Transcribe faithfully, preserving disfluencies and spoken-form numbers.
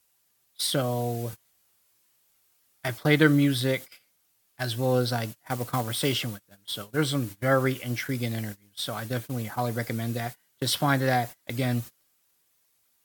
So I play their music as well as I have a conversation with them. So there's some very intriguing interviews. So I definitely highly recommend that. Just find it at, again,